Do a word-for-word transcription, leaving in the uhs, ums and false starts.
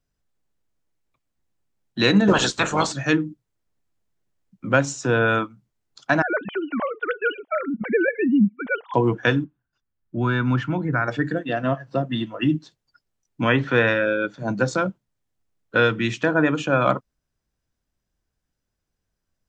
لان الماجستير في مصر حلو، بس آه، انا قوي وحلو ومش مجهد على فكره. يعني واحد صاحبي معيد، معيد في في هندسه، آه، بيشتغل يا باشا.